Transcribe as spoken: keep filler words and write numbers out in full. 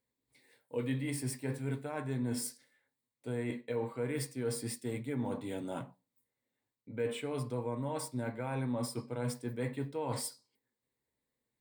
O didysis ketvirtadienis tai Eucharistijos įsteigimo diena. Bet šios dovanos negalima suprasti be kitos.